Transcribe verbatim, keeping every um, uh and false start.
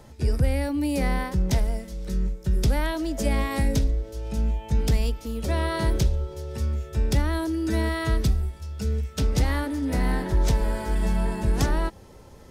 You wear me up, you wear me down, make me run round and round, round and round.